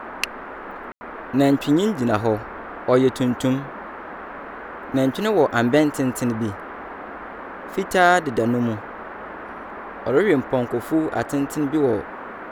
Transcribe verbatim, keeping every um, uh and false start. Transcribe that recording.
Nantwinini gyina hɔ. Ɔyɛ tuntum. Nantwi no wɔ abɛn tenten bi. Fitaa deda no mu. Ɔrewe mpɔnkɔnfu atenten bi wɔ